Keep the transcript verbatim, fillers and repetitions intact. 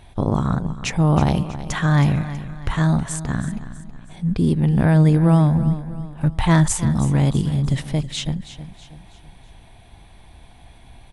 Babylon, Troy, Tyre, Palestine, and even early Rome are passing already into fiction.